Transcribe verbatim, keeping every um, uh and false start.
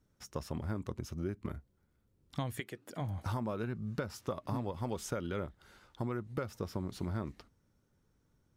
bästa som har hänt att ni satte dit mig. Han fick ett... Oh. Han var det, det bästa. Han var, han var säljare. Han var det bästa som, som har hänt.